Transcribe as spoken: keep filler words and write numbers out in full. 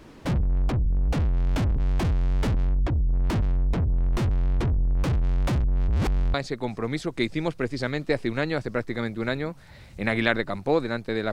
A ese compromiso que hicimos precisamente hace un año, hace prácticamente un año, en Aguilar de Campoo, delante de la